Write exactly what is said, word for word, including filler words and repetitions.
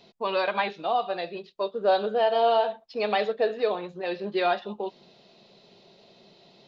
quando eu era mais nova, né, vinte e poucos anos, era, tinha mais ocasiões, né? Hoje em dia eu acho um pouco